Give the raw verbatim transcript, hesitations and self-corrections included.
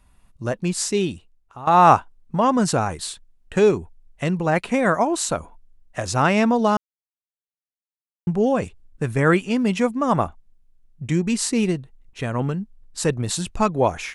Let me see. Ah, Mama's eyes, too, and black hair also. As I am a long boy, the very image of Mama. Do be seated, gentlemen, said Missus Pugwash.